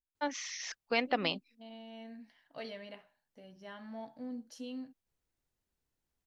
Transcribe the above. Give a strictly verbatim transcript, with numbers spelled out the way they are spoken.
Pues, cuéntame. Bien. Oye, mira, te llamo un chin.